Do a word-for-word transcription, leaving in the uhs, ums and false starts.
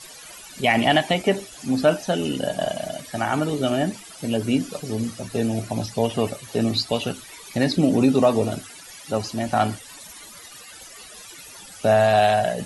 يعني انا فاكر مسلسل آه، كان عمله زمان، كان لذيذ، اظن في ألفين وخمستاشر ألفين وستاشر، كان اسمه اريد رجلا، لو سمعت عنه. ف